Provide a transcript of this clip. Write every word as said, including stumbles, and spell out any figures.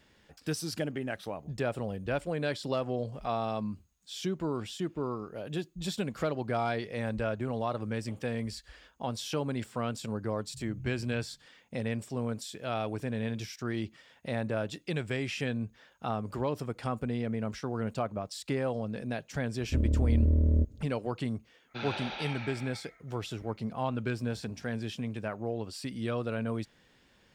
this is going to be next level. Definitely, definitely next level. Um, super, super, uh, just just an incredible guy, and uh, doing a lot of amazing things on so many fronts in regards to business and influence uh, within an industry, and uh, innovation, um, growth of a company. I mean, I'm sure we're going to talk about scale and, and that transition between, you know, working working in the business versus working on the business, and transitioning to that role of a C E O that I know he's